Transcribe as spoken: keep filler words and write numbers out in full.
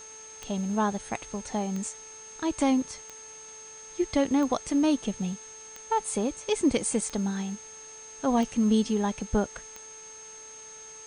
came in rather fretful tones. "I don't You don't know what to make of me. That's it, isn't it, sister mine? Oh, I can read you like a book."